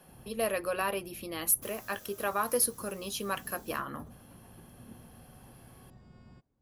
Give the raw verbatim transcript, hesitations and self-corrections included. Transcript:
File regolari di finestre architravate su cornici marcapiano.